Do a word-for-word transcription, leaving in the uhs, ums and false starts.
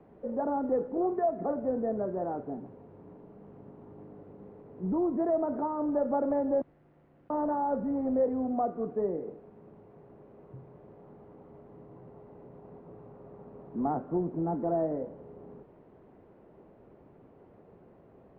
दरां दे कूंडे खड़के दे नजर आते हैं। दूसरे मकाम दे फरमांदे आसी मेरी उम्मत उते महसूस न करे